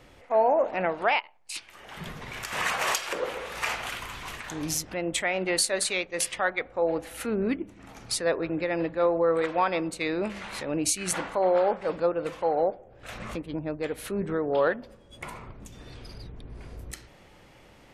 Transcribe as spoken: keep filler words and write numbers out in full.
hole and a rat. He's been trained to associate this target pole with food so that we can get him to go where we want him to. So when he sees the pole, he'll go to the pole, thinking he'll get a food reward.